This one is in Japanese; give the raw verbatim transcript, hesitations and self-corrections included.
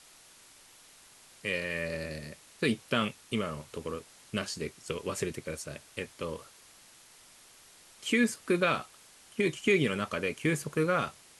えー、一旦今のところなしでそう忘れてください。えっと、球速が、球、球技の中で球速が